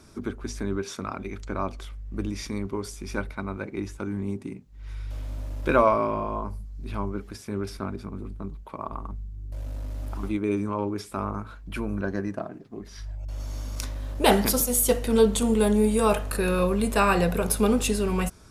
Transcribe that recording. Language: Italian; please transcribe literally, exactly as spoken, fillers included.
per questioni personali, che peraltro bellissimi posti sia al Canada che agli Stati Uniti, però diciamo per questioni personali sono tornato qua a vivere di nuovo questa giungla che è l'Italia, forse. Beh, non so se sia più la giungla a New York eh, o l'Italia, però insomma non ci sono mai